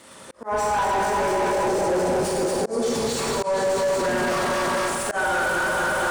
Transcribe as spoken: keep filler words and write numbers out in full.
Cross-eyed,